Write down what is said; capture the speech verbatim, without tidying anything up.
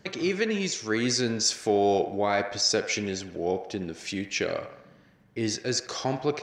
Like even his reasons for why perception is warped in the future is as complicated